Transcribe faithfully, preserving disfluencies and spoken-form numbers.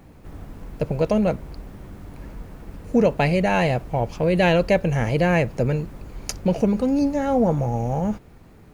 แต่ผมก็ต้องแบบพูดออกไปให้ได้อะปลอบเขาให้ได้แล้วแก้ปัญหาให้ได้แต่มันบางคนมันก็งี่เง่าอ่ะหมอ